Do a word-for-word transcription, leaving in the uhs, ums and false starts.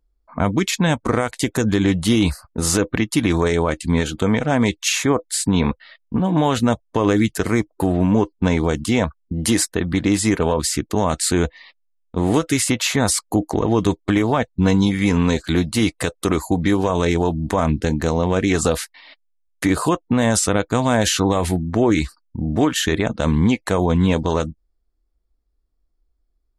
Обычная практика для людей. Запретили воевать между мирами, черт с ним. Но можно половить рыбку в мутной воде, дестабилизировав ситуацию. Вот и сейчас кукловоду плевать на невинных людей, которых убивала его банда головорезов. Пехотная сороковая шла в бой. Больше рядом никого не было.